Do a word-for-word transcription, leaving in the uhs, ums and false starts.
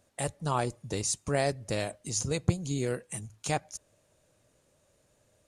At night they spread their sleeping gear and kept